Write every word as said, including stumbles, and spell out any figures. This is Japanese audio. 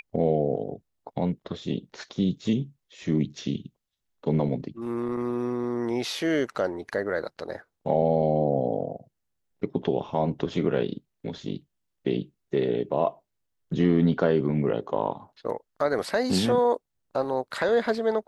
おー、半年、月 いち？ 週いち？どんなもんでいい？うーん、にしゅうかんにいっかいぐらいだったね。あー、ってことは半年ぐらい、もし行っていってば、じゅうにかいぶんぐらいか。そう。あ、でも最初、うん、あの、通い始めの